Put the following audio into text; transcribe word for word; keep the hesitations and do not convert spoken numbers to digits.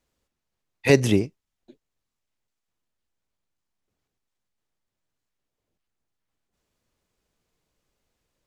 Pedri.